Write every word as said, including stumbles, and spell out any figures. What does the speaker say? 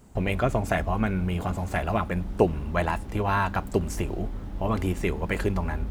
ผมเองก็สงสัยเพราะมันมีความสงสัยระหว่างเป็นตุ่มไวรัสที่ว่ากับตุ่มสิวเพราะบางทีสิวก็ไปขึ้นตรงนั้น